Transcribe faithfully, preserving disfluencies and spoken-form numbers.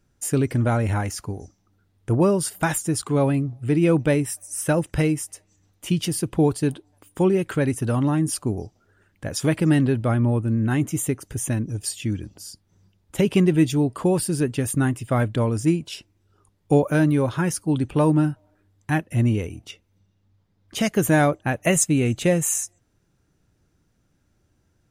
Silicon Valley High School, the world's fastest-growing, video-based, self-paced, teacher-supported, fully accredited online school that's recommended by more than ninety-six percent of students. Take individual courses at just ninety-five dollars each, or earn your high school diploma at any age. Check us out at S V H S